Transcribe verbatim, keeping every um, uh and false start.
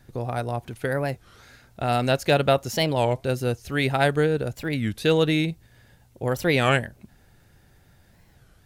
high lofted fairway. Um, that's got about the same loft as a three hybrid, a three utility, or a three iron.